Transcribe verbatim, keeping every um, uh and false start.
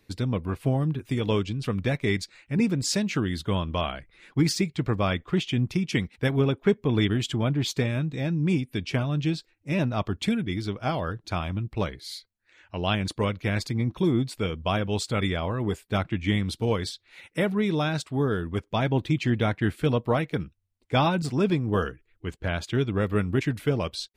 wisdom of Reformed theologians from decades and even centuries gone by. We seek to provide Christian teaching that will equip believers to understand and meet the challenges and opportunities of our time and place. Alliance Broadcasting includes the Bible Study Hour with Doctor James Boyce, Every Last Word with Bible teacher Doctor Philip Ryken, God's Living Word with Pastor the Reverend Richard Phillips,